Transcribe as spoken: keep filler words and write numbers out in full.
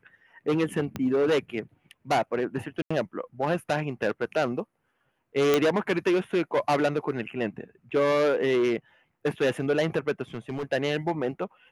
en el sentido de que, va, por decirte un ejemplo, vos estás interpretando, eh, digamos que ahorita yo estoy co- hablando con el cliente, yo eh, estoy haciendo la interpretación simultánea en el momento,